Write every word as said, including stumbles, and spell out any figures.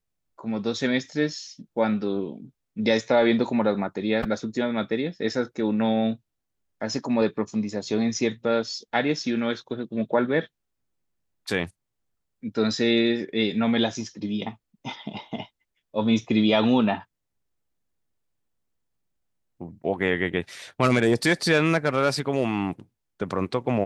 como dos semestres cuando ya estaba viendo como las materias, las últimas materias, esas que uno hace como de profundización en ciertas áreas y uno escoge como cuál ver. Sí. Entonces eh, no me las inscribía o me inscribía en una. Ok, ok, ok. Bueno, mira, yo estoy estudiando una carrera así como mm, de pronto como